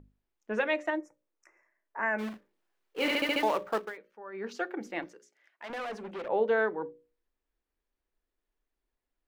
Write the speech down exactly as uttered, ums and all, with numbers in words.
Does that make sense? Um, it is appropriate for your circumstances. I know as we get older, we're